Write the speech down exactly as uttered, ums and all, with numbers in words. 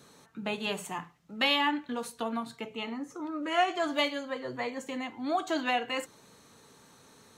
belleza. Vean los tonos que tienen, son bellos, bellos, bellos, bellos. Tiene muchos verdes.